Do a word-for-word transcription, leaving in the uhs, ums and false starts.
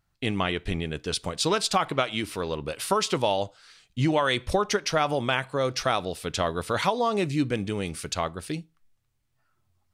in my opinion, at this point. So let's talk about you for a little bit. First of all, you are a portrait travel, macro travel photographer. How long have you been doing photography?